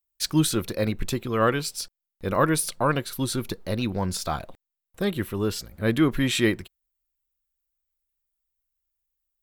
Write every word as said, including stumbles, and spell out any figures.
exclusive to any particular artists, and artists aren't exclusive to any one style. Thank you for listening, and I do appreciate the